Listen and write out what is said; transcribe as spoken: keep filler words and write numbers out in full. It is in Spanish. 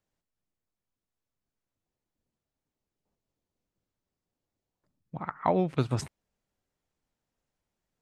Wow, pues